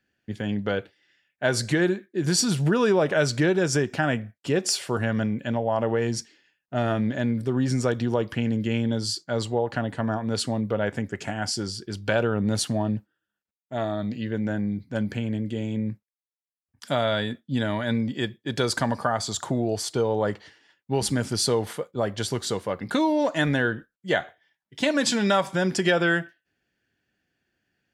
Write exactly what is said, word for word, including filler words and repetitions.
anything, but as good, this is really like as good as it kind of gets for him in, in a lot of ways. Um, and the reasons I do like Pain and Gain as, as well kind of come out in this one, but I think the cast is, is better in this one, um, even than, than Pain and Gain, uh, you know, and it, it does come across as cool still. Like Will Smith is so fu- like, just looks so fucking cool. And they're, yeah, I can't mention enough them together.